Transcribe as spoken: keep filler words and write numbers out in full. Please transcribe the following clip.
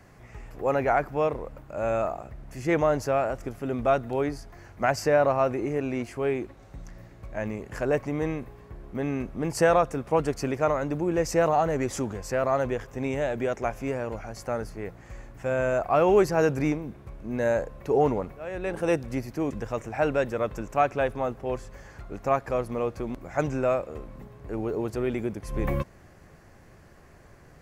وانا قاعد اكبر آه في شيء ما انساه، اذكر فيلم باد بويز مع السياره هذه، هي اللي شوي يعني خلتني من من من سيارات البروجكت اللي كانوا عند ابوي لسياره انا ابي اسوقها، سياره انا ابي اختنيها، ابي اطلع فيها اروح استانس فيها. ف I always had a dream to own one. لين خذيت جي تي تو دخلت الحلبة، جربت التراك لايف مال بورش والتراك كارز مالتهم، الحمد لله it was a really good experience.